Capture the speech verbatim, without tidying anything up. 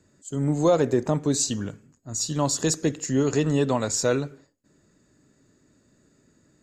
Se mouvoir était impossible, un silence respectueux régnait dans la salle.